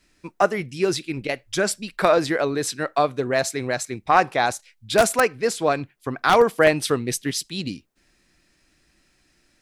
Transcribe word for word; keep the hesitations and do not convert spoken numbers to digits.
other deals you can get just because you're a listener of the Wrestling Wrestling Podcast, just like this one from our friends from Mister Speedy.